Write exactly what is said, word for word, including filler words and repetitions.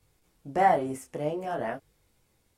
bergsprängare